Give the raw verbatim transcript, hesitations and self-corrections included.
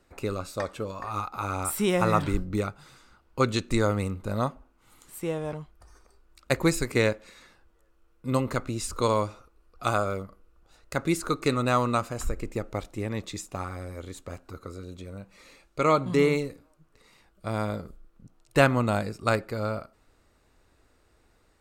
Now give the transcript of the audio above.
che l'associo a, a, sì, alla vero. Bibbia, oggettivamente, no? Sì, è vero. È questo che non capisco. Uh, capisco che non è una festa che ti appartiene, ci sta il rispetto e cose del genere, però mm-hmm. they uh, demonize, like uh,